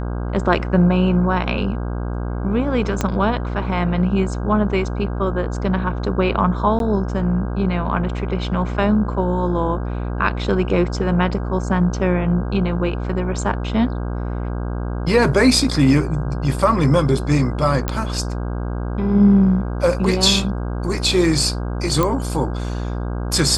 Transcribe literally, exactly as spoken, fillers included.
as like the main way really doesn't work for him, and he's one of those people that's going to have to wait on hold and, you know, on a traditional phone call, or actually go to the medical centre and, you know, wait for the reception. Yeah, basically your, your family member's being bypassed, mm, uh, which yeah. which is is awful to